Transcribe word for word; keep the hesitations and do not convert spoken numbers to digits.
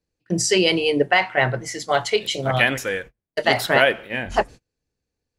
You can see any in the background, but this is my teaching library. I can see it. The background. Looks great, yeah.